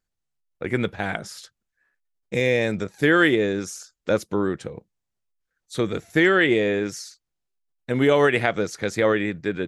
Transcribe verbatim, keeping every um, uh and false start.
like in the past. And the theory is that's Boruto. So the theory is, and we already have this because he already did a